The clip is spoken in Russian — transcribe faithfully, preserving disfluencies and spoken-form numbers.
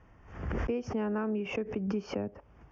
песня а нам еще пятьдесят